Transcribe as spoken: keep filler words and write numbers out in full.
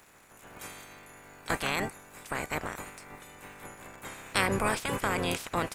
Again, dry them out. And brush and varnish onto